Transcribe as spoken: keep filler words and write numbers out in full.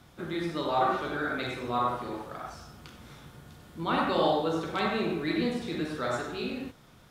Produces a lot of sugar and makes a lot of fuel for us. My goal was to find the ingredients to this recipe